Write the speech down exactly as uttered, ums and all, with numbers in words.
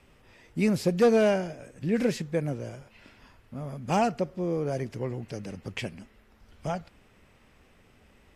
ಈಗ ಸದ್ಯದ ಲೀಡರ್ಶಿಪ್ ಏನದ ಭಾಳ ತಪ್ಪು ದಾರಿಗೆ ತಗೊಂಡು ಹೋಗ್ತಾ ಇದ್ದಾರೆ ಪಕ್ಷನ. ಭಾಳ